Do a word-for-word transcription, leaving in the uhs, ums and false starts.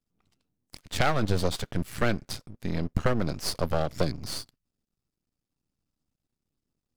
challenges us to confront the impermanence of all things.